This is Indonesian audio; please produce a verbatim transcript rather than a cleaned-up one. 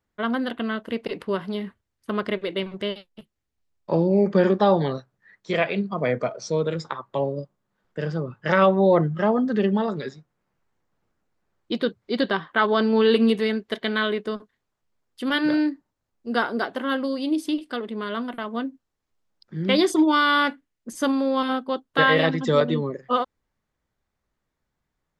Malang kan terkenal keripik buahnya sama keripik tempe. Oh, baru tahu malah. Kirain apa ya, bakso, terus apel, terus apa? Rawon. Rawon tuh dari Malang nggak sih? Itu itu tah rawon nguling itu yang terkenal itu. Cuman Nggak. nggak nggak terlalu ini sih kalau di Malang rawon. Hmm, Kayaknya semua semua kota daerah yang di ada Jawa di Timur. oh,